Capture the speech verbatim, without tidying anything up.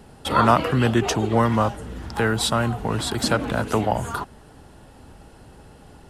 are not permitted to warm up their assigned horse except at the walk.